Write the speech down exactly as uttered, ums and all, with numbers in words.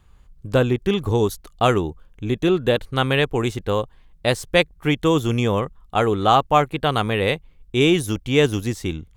The little ghost আৰু little death নামেৰে পৰিচিত এস্পেকট্ৰিটো জুনিয়ৰ আৰু লা পাৰ্কিতা নামেৰে এই যুটিয়ে যুঁজিছিল।